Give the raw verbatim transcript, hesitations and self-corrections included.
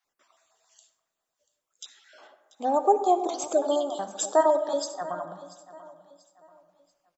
Новогоднее представление. Старая песня, мама.